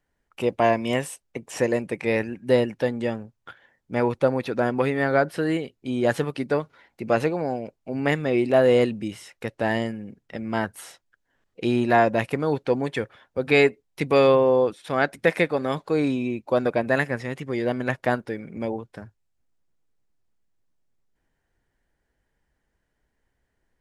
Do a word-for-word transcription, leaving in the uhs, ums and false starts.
que para mí es excelente, que es el de Elton John. Me gusta mucho. También Bohemian Rhapsody y hace poquito, tipo hace como un mes me vi la de Elvis, que está en, en Max. Y la verdad es que me gustó mucho, porque tipo son artistas que conozco y cuando cantan las canciones, tipo yo también las canto y me gusta.